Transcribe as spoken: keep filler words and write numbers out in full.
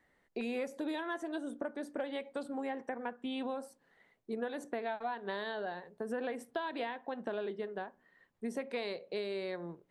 y estuvieron haciendo sus propios proyectos muy alternativos y no les pegaba nada. Entonces la historia, cuenta la leyenda, dice que eh,